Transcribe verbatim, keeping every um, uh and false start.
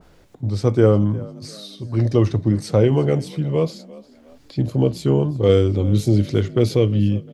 Und das hat ja, das bringt, glaube ich, der Polizei immer ganz viel was, die Information, weil dann wissen sie vielleicht besser, wie